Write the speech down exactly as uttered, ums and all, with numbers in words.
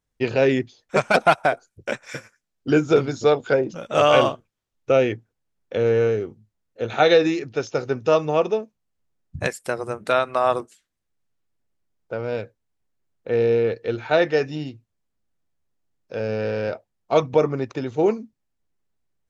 يخيل. لسه في السؤال خايف. طب حلو. اه. طيب آه الحاجة دي انت استخدمتها النهاردة؟ استخدمتها النهارده. تمام. آه الحاجة دي آه أكبر من التليفون؟